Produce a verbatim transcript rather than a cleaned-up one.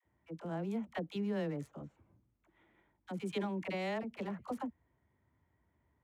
que todavía está tibio de besos. Nos hicieron creer que las cosas